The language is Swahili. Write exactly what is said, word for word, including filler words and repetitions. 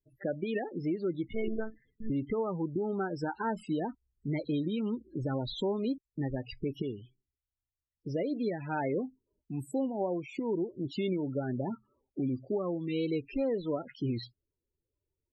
kabila zilizojitenga zilitoa huduma za afya na elimu za wasomi na za kipekee. Zaidi ya hayo, mfumo wa ushuru nchini Uganda ulikuwa umeelekezwa kihistoria.